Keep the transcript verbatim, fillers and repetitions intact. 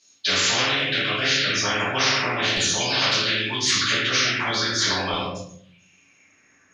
Der vorliegende Bericht in seiner ursprünglichen Form hatte den Mut zu kritischen Positionen.